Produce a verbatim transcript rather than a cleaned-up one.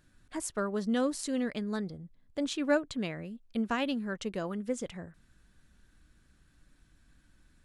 Hesper was no sooner in London than she wrote to Mary, inviting her to go and visit her.